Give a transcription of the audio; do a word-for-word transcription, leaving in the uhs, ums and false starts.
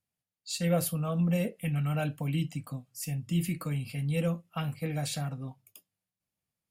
Lleva su nombre en honor al político, científico e ingeniero Ángel Gallardo.